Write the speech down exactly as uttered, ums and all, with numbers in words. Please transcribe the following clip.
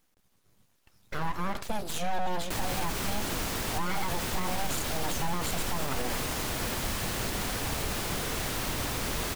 Amplia geologically active, one of the planets in the solar system.